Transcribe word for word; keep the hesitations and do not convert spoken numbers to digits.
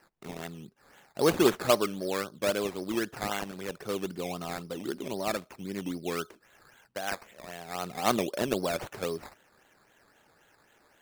And I wish it was covered more, but it was a weird time, and we had COVID going on. But we were doing a lot of community work back on on the in the West Coast.